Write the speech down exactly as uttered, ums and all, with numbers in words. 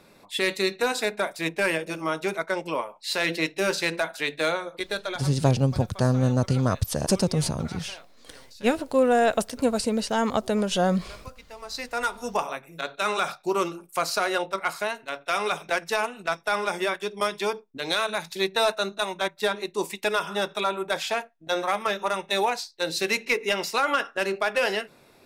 Saya cerita, saya tak cerita, Ya'juj Ma'juj akan keluar. Saya cerita, saya tak cerita, kita telah... Dosyć ważnym punktem na tej mapce. Co ty o tym sądzisz? Ja w ogóle ostatnio właśnie myślałam o tym, że kita masih tak nak berubah lagi. Datanglah kurun fasa yang terakhir, datanglah Dajjal, datanglah Ya'juj Ma'juj. Dengarlah cerita tentang Dajjal itu fitnahnya terlalu dahsyat dan ramai orang tewas dan sedikit yang selamat daripadanya.